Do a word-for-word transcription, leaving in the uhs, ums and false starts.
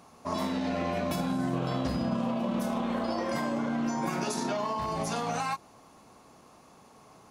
When the storms of life